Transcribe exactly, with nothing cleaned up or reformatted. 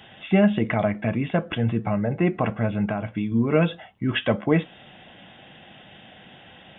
Xia se caracteriza principalmente por presentar figuras yuxtapuestas